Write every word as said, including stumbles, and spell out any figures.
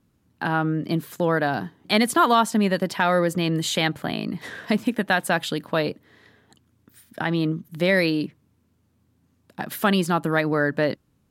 um, in Florida. And it's not lost on me that the tower was named the Champlain. I think that that's actually quite, I mean, very, funny is not the right word, but